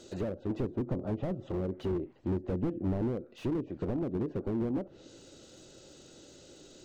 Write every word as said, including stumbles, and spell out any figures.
a jihar sun ce su kam an sha su sun warke. Mister Jude Emmanuel shine shugaban majalisar kungiyar